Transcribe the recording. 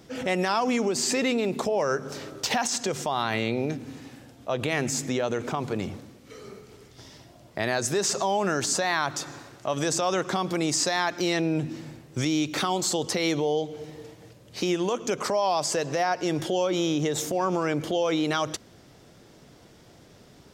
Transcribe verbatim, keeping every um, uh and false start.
And now he was sitting in court testifying against the other company. And as this owner sat, of this other company, sat in the counsel table, he looked across at that employee, his former employee, now